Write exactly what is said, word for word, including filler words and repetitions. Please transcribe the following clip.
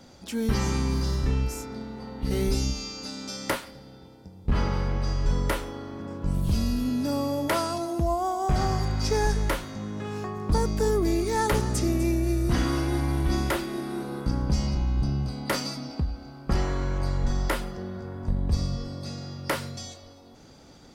dreams. Hey, you know I want you, but the reality